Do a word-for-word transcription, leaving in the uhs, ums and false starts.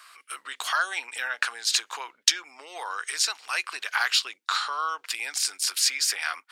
requiring internet companies to, quote, do more isn't likely to actually curb the instance of C SAM